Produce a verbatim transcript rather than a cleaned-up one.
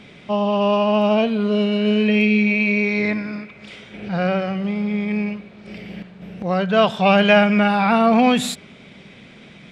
الضالين آمين. ودخل معه